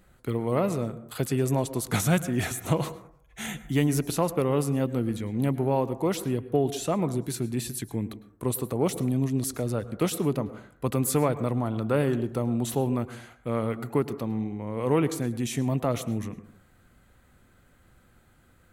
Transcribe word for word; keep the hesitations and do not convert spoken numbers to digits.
первого раза, хотя я знал, что сказать, и я знал. Я не записал с первого раза ни одно видео. У меня бывало такое, что я полчаса мог записывать десять секунд. Просто того, что мне нужно сказать. Не то, чтобы там потанцевать нормально, да, или там условно э, какой-то там ролик снять, где еще и монтаж нужен.